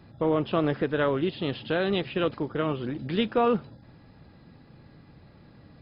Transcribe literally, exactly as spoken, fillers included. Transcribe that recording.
połączony hydraulicznie, szczelnie. W środku krąży glikol.